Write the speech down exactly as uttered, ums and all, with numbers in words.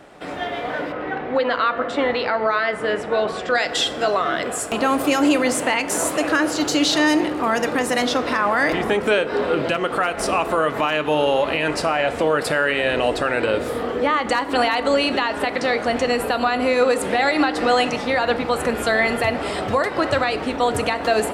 When the opportunity arises, we'll stretch the lines. I don't feel he respects the Constitution or the presidential power. Do you think that Democrats offer a viable anti-authoritarian alternative? Yeah, definitely. I believe that Secretary Clinton is someone who is very much willing to hear other people's concerns and work with the right people to get those